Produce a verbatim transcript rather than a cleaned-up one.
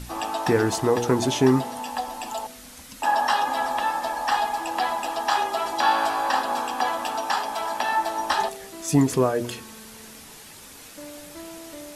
There is no transition. Seems like